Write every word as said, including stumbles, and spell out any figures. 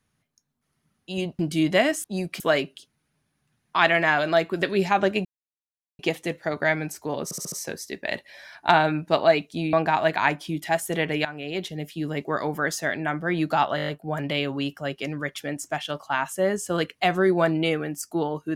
you can do this. You can, like, I don't know. And like that we had like a gifted program in school. It's so stupid. Um, but like you got like I Q tested at a young age. And if you like were over a certain number, you got like one day a week, like enrichment special classes. So like everyone knew in school who